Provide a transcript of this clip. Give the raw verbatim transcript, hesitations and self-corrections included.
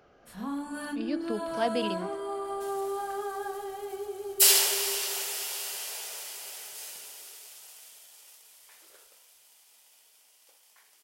ютуб лабиринт.